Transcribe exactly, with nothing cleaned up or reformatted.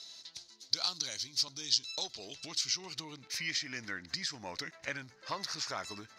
De aandrijving van deze Opel wordt verzorgd door een viercilinder dieselmotor en een handgeschakelde